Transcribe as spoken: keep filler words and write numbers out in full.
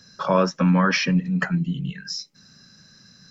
cause the Martian inconvenience.